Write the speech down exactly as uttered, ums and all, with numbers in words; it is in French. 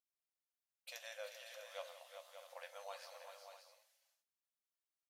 Quel est l'avis du Gouvernement ? Pour les mêmes raisons.